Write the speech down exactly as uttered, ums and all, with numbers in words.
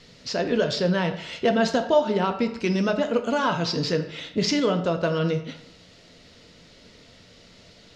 Sain ylös ja näin. Ja mä sitä pohjaa pitkin, niin mä raahasin sen. Niin silloin tuota, no niin,